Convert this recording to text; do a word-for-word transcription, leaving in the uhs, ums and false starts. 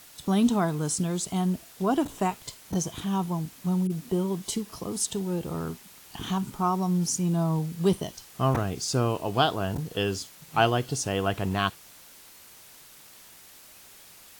explain to our listeners, and what effect does it have when, when we build too close to it or have problems, you know, with it? All right. So a wetland is, I like to say, like a natural